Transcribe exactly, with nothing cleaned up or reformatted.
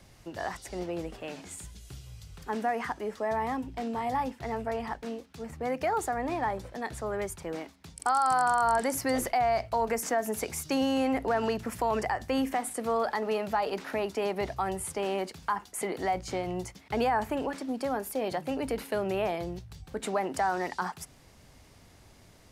That's going to be the case. I'm very happy with where I am in my life, and I'm very happy with where the girls are in their life, and that's all there is to it. Ah, oh, this was uh, August two thousand sixteen when we performed at V Festival and we invited Craig David on stage, absolute legend. And yeah, I think, what did we do on stage? I think we did Fill Me In, which went down an absolute